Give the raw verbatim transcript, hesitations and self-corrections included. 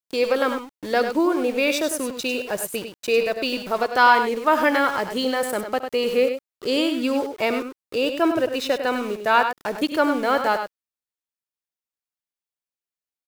केवलं लघु निवेशसूची अस्ति चेदपि भवता निर्वहण अधीन सम्पत्तेः ए यू एम् एकं प्रतिशतं मितात् अधिकं न दातव्यम्।